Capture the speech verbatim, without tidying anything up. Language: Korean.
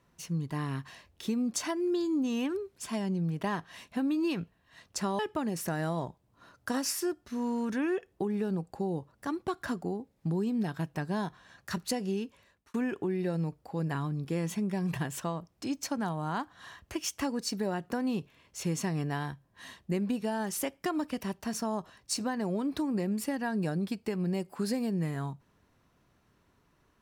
있습니다. 김찬미님 사연입니다. 현미님, 저 할 뻔했어요. 가스불을 올려놓고 깜빡하고 모임 나갔다가 갑자기 불 올려놓고 나온 게 생각나서 뛰쳐나와 택시 타고 집에 왔더니 세상에나 냄비가 새까맣게 다 타서 집안에 온통 냄새랑 연기 때문에 고생했네요.